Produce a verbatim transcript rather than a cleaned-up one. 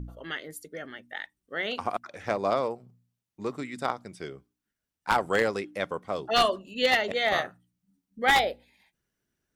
on my Instagram like that, right? Uh, hello, look who you talking to. I rarely ever post. Oh yeah, yeah, right.